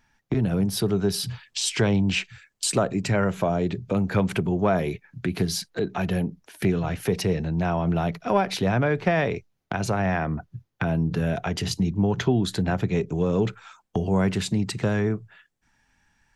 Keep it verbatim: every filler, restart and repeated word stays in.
you know, in sort of this strange, slightly terrified, uncomfortable way, because I don't feel I fit in. And now I'm like, oh, actually, I'm okay as I am. And uh, I just need more tools to navigate the world, or I just need to go